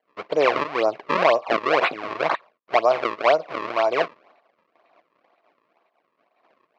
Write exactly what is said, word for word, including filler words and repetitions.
Després, durant una o dues setmanes, la vas entrar en una àrea